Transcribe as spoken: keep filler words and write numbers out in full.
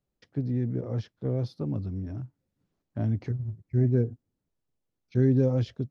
Tıpkı diye bir aşka rastlamadım ya. Yani köy, köyde köyde aşkı